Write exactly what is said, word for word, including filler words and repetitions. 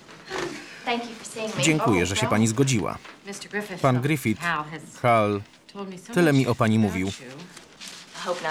Dziękuję, że się pani zgodziła. Pan Griffith, Hal, tyle mi o pani mówił.